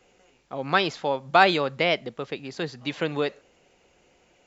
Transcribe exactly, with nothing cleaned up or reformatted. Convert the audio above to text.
Oh, mine is for buy your dad the perfect gift so it's a different word